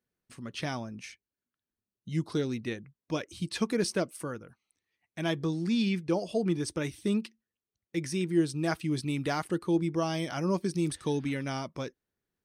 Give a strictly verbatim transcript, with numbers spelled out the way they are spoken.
from a challenge. You clearly did. But he took it a step further. And I believe, don't hold me to this, but I think Xavier's nephew is named after Kobe Bryant. I don't know if his name's Kobe or not, but